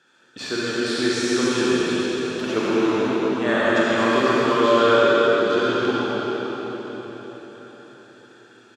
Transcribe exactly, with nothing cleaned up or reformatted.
I średniowieczu jest sto dziewięć. Nie, chodzi mi o to tylko, że, żeby